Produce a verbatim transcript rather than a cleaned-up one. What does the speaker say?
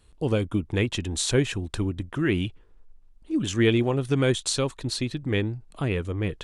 Although good-natured and social to a degree, he was really one of the most self-conceited men I ever met.